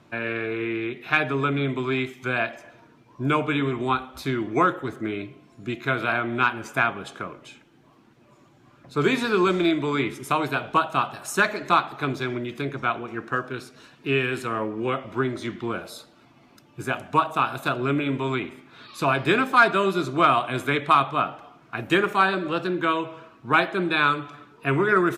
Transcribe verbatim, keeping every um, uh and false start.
I had the limiting belief that nobody would want to work with me because I am not an established coach. So these are the limiting beliefs. It's always that but thought, that second thought that comes in when you think about what your purpose is or what brings you bliss. Is that but thought, that's that limiting belief. So identify those as well as they pop up. Identify them, let them go, write them down, and we're going to